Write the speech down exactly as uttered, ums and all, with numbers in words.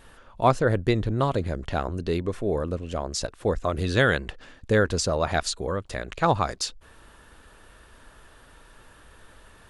Arthur had been to Nottingham town the day before Little John set forth on his errand, there to sell a half-score of tanned cowhides.